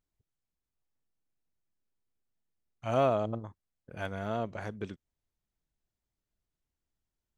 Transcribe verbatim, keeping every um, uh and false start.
اه اه انا بحب ال...